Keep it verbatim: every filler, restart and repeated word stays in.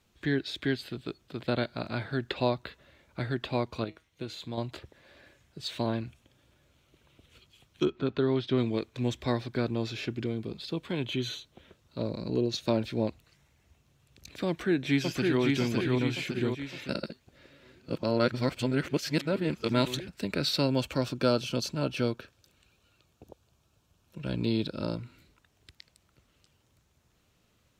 Spirit, spirits that, that, that I, I heard talk, I heard talk like this month, it's fine. That, that they're always doing what the most powerful God knows they should be doing, but still praying to Jesus uh, a little is fine if you want. If you want to pray to Jesus that you're always doing what you know you should be doing. I'll like the heart from there, what's get that in the mouth? I think I saw the most powerful God, just know it's not a joke. What I need, um...